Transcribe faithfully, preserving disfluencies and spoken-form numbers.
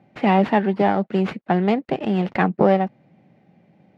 Se ha desarrollado principalmente en el campo de la